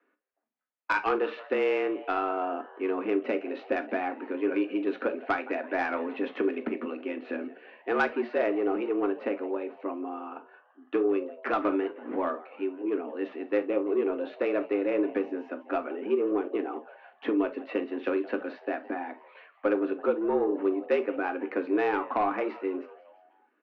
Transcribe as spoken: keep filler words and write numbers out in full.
I understand, uh, you know, him taking a step back because, you know, he, he just couldn't fight that battle. It was just too many people against him. And like he said, you know, he didn't want to take away from uh, doing government work. He, you know, it's, it, they, they, you know, the state up there, they're in the business of governing. He didn't want, you know, too much attention, so he took a step back. But it was a good move when you think about it, because now Carl Hastings